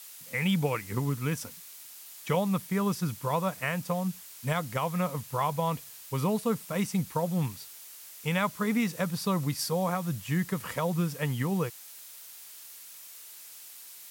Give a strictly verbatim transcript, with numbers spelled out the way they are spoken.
anybody who would listen. John the Fearless's brother Anton, now governor of Brabant, was also facing problems. In our previous episode, we saw how the Duke of Gelders and Jülich